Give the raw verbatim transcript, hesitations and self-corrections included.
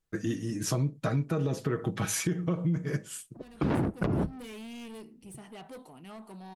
Y, y son tantas las preocupaciones. Bueno, por eso es cuestión de ir quizás de a poco, ¿no? Como